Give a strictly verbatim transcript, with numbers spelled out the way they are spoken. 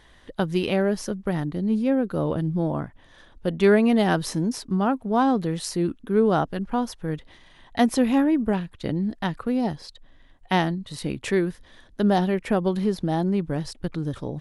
of the heiress of Brandon a year ago and more, but during an absence Mark Wylder's suit grew up and prospered, and Sir Harry Bracton acquiesced, and, to say truth, the matter troubled his manly breast but little.